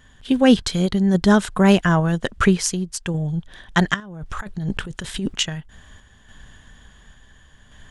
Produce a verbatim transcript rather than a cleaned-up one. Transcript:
He waited in the dove-grey hour that precedes dawn, an hour pregnant with the future.